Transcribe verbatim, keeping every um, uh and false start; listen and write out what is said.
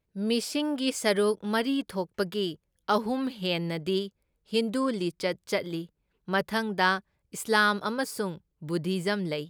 ꯃꯤꯁꯤꯡꯒꯤ ꯁꯔꯨꯛ ꯃꯔꯤ ꯊꯣꯛꯄꯒꯤ ꯑꯍꯨꯝ ꯍꯦꯟꯅꯗꯤ ꯍꯤꯟꯗꯨ ꯂꯤꯆꯠ ꯆꯠꯂꯤ, ꯃꯊꯪꯗ ꯏꯁ꯭ꯂꯥꯝ ꯑꯃꯁꯨꯡ ꯕꯨꯗꯙꯤꯖꯝ ꯂꯩ꯫